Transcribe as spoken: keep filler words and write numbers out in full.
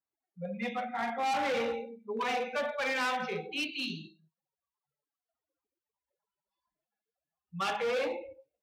બંને પર કાંટો આવે તો આ એક જ પરિણામ છે ટીટી. માટે